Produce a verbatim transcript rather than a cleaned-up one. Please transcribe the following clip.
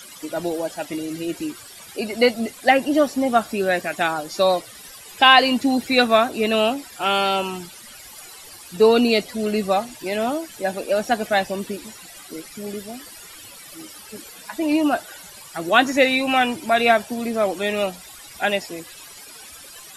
about what's happening in Haiti. It, it, like, it just never feel right at all. So, call in two favor, you know. Um, donate two liver, you know. You have to, you have to sacrifice some things. Two liver. I think human. I want to say the human body have two liver, but you know, honestly,